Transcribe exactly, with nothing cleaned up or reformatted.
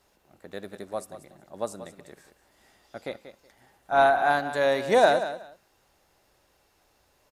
Okay, derivative was negative, wasn't negative. Okay, uh, and uh, here